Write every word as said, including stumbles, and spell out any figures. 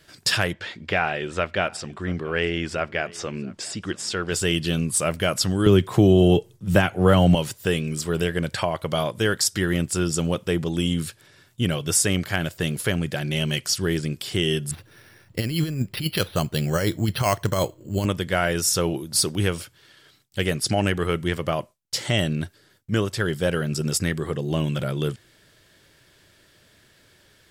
type guys. I've got some Green Berets. I've got some Secret Service agents. I've got some really cool, that realm of things where they're going to talk about their experiences and what they believe, you know, the same kind of thing, family dynamics, raising kids, and even teach us something, right? We talked about one of the guys. So, so we have, again, small neighborhood. We have about ten military veterans in this neighborhood alone that I live.